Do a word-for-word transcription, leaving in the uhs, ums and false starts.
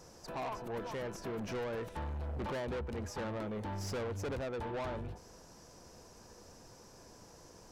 possible a chance to enjoy the grand opening ceremony. So instead of having one